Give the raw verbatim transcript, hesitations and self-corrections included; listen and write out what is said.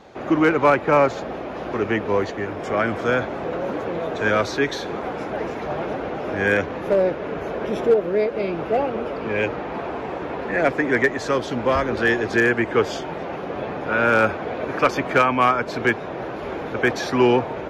Good way to buy cars, but a big boy scale. Triumph there, T R six. Yeah. For just over eighteen grand. Yeah. Yeah, I think you'll get yourself some bargains here today because uh, the classic car market's a bit, a bit slow.